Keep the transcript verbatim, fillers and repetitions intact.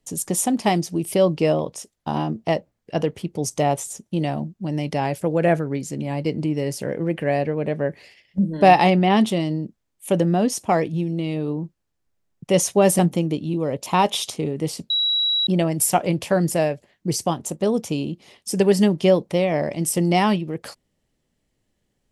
because sometimes we feel guilt um, at other people's deaths, you know, when they die for whatever reason, you know, I didn't do this, or regret or whatever. Mm-hmm. But I imagine for the most part, you knew this was something that you were attached to, this, you know, in, in terms of responsibility. So there was no guilt there. And so now you were